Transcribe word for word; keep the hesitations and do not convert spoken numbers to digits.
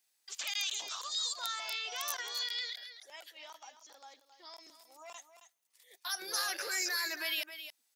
Just kidding! Oh my god! Exactly, I'm about to like come right. I'm not recording on the video.